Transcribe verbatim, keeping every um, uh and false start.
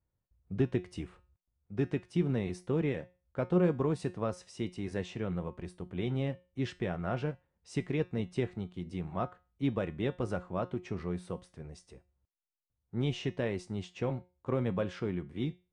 Детектив. Детективная история, которая бросит вас в сети изощренного преступления и шпионажа, секретной техники Диммак и борьбе по захвату чужой собственности. Не считаясь ни с чем, кроме большой любви,